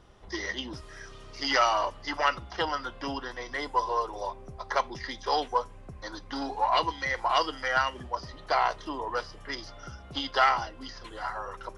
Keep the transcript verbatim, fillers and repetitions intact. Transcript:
dead. He was he uh he wound up killing the dude in their neighborhood or a couple streets over, and the dude or other man, my other man, I don't really want to say, he died too. Or rest in peace. He died recently. I heard a couple